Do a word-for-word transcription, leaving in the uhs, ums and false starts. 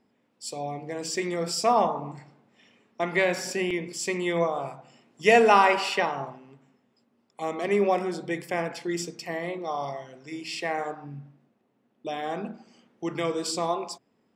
So I'm going to sing you a song. I'm going to sing, sing you a Ye Lai Shan. Um, anyone who's a big fan of Teresa Tang or Li Shan Lan would know this song.